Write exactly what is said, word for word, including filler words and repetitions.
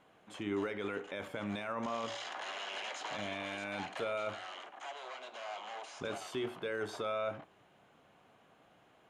to regular F M narrow mode, and uh, let's see if there's uh,